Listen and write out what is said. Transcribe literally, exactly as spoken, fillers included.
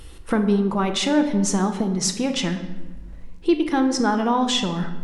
From being quite sure of himself and his future, he becomes not at all sure.